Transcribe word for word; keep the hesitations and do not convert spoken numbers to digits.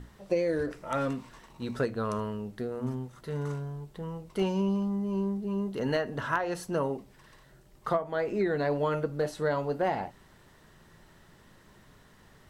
There, um, you play gong, doom, doom, doom, ding, ding, ding, and that highest note caught my ear, and I wanted to mess around with that.